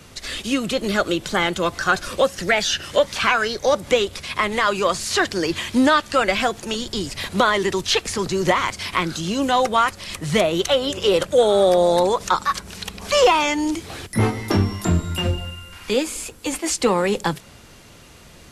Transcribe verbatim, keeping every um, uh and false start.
You didn't help me plant or cut or thresh or carry or bake, and now you're certainly not going to help me eat. My little chicks will do that, and you know what? They ate it all up. The end. This is the story of